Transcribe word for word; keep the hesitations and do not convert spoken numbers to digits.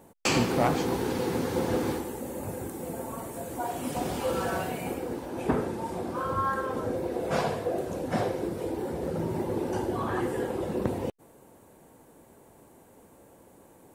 and crash.